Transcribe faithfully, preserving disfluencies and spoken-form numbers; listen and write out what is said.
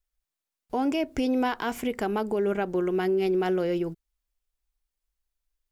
Onge piny ma Afrika ma golo rabolo mang'eny maloyo Uganda.